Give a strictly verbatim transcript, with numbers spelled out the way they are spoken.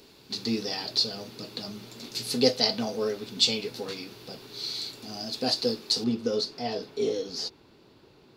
to do that. So, but um, if you forget that, don't worry, we can change it for you. But uh, it's best to, to leave those as is.